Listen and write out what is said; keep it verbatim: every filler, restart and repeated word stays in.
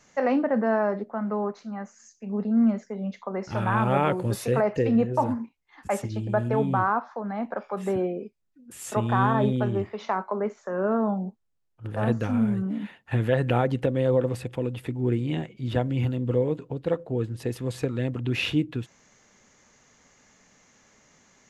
Você lembra da, de quando tinha as figurinhas que a gente colecionava Ah, do, com do chiclete certeza. ping-pong? Aí você tinha que bater o Sim, bafo, né, para poder trocar e fazer sim. fechar a coleção. Então, Verdade. assim, É verdade. E também agora você falou de figurinha e já me relembrou outra coisa. Não sei se você lembra do Cheetos.